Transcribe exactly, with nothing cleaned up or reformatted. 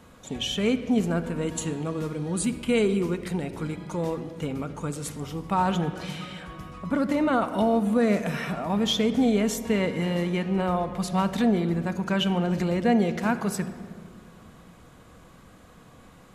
Šetnji, znate već mnogo dobre muzike i uvek nekoliko tema koje zaslužuju pažnju. Prva tema ove, ove šetnje jeste jedno posmatranje ili da tako kažemo nadgledanje kako se